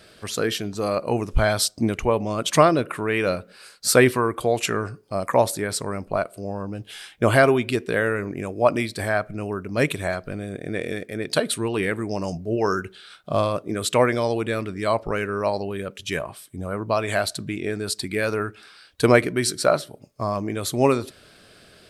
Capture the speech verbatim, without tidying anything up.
conversations uh, over the past you know twelve months, trying to create a safer culture uh, across the S R M platform, and you know how do we get there, and you know what needs to happen in order to make it happen, and and it, and it takes really everyone on board, uh, you know, starting all the way down to the operator, all the way up to Jeff. You know, everybody has to be in this together to make it be successful. Um, you know, so one of the